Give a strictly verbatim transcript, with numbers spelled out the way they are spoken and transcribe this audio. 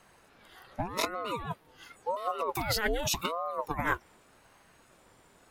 Tres años.